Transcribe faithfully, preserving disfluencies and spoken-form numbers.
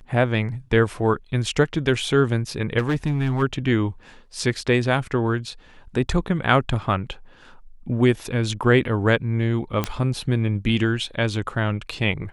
Having, therefore, instructed their servants in everything they were to do, six days afterwards they took him out to hunt, with as great a retinue of huntsmen and beaters as a crowned king.